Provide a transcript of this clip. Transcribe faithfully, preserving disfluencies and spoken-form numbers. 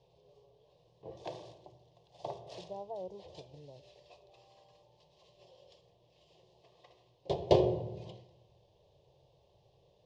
Ты давай руки, блядь.